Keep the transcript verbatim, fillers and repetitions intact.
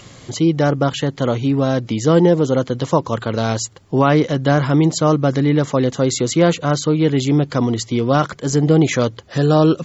در بخش طراحی و دیزاین وزارت دفاع کار کرده است. وی در همین سال به دلیل فعالیت‌های سیاسیش از سوی رژیم کمونیستی وقت زندانی شد. هلال